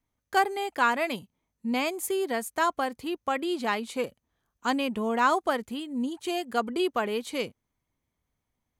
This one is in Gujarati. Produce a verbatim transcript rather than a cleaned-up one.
ટક્કરને કારણે નેન્સી રસ્તા પરથી પડી જાય છે અને ઢોળાવ પરથી નીચે ગબડી પડે છે.